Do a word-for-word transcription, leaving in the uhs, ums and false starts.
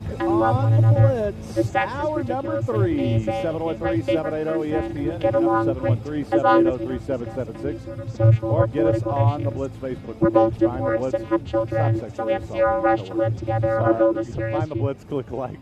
On blitz, hour number three, seven one three, seven eight zero, E S P N, number seven one three, seven eight zero, three seven seven six, or get us on the Blitz Facebook page. Find the Blitz, stop sexually assaulting. Find the Blitz, click like.